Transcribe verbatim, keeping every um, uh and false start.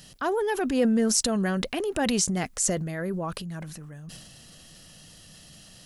"I will never be a millstone round anybody's neck," said Mary, walking out of the room.